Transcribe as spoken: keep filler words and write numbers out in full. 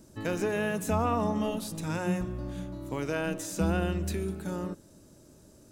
'Cause it's almost time for that sun to come.